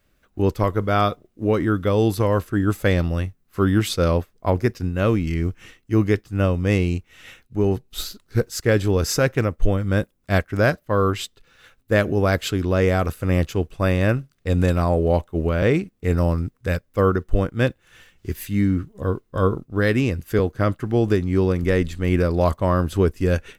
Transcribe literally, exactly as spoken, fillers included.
We'll talk about what your goals are for your family, for yourself. I'll get to know you. You'll get to know me. We'll s- schedule a second appointment after that first that will actually lay out a financial plan, and then I'll walk away. And on that third appointment, if you are, are ready and feel comfortable, then you'll engage me to lock arms with you